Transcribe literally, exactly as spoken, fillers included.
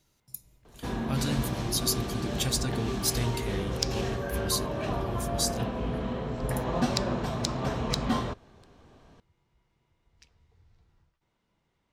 Other influences included Chester Gould, Stan Kaye, Warren Fawcett, and Hal Foster.